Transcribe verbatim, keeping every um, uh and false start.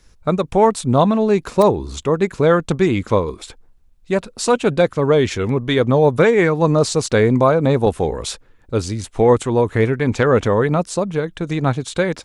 and the ports nominally closed or declared to be closed. Yet such a declaration would be of no avail unless sustained by a naval force, as these ports were located in territory not subject to the United States.